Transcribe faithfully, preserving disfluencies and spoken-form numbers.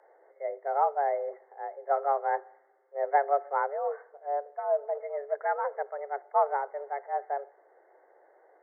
intorowej i drogowe we Wrocławiu. To będzie niezwykle ważne, ponieważ poza tym zakresem